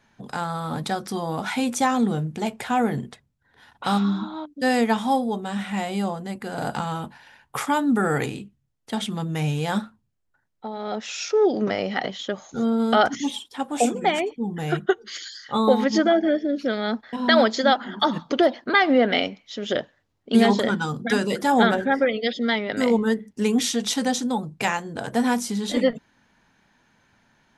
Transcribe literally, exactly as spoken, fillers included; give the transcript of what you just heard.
呃，叫做黑加仑 （blackcurrant）。嗯，啊，对，然后我们还有那个啊、cranberry 叫什么梅呀、呃，树莓还是红嗯，呃它不是它不属于红莓？树莓。我不知道嗯它是什么，但我知道哦，不对，蔓越莓是不是？应该是 有可能，对对，但我 c r a n 嗯们 cranberry 应该是蔓越莓。对我们零食吃的是那种干的，但它其实是对对